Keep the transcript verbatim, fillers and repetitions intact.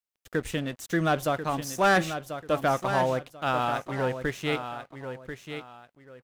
description. It's streamlabs dot com slash the Falcoholic. Uh, we really appreciate. Uh, we really appreciate. Uh, we really appreciate.